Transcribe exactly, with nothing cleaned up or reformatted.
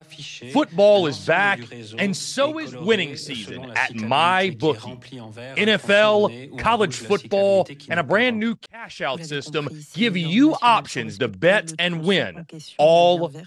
Football is back, and so is winning season at MyBookie. N F L, college football, and a brand new cash-out system give you options to bet and win all